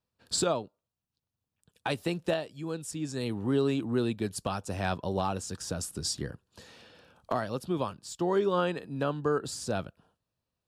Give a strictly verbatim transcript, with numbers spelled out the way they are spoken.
So I think that U N C is in a really, really good spot to have a lot of success this year. All right, let's move on. Storyline number seven.